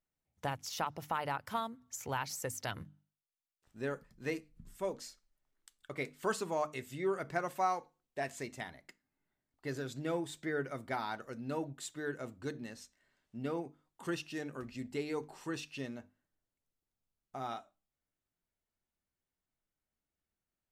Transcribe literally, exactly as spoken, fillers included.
That's shopify.com slash system. They're, they, folks, okay, first of all, if you're a pedophile, that's satanic. Because there's no spirit of God or no spirit of goodness, no Christian or Judeo-Christian uh,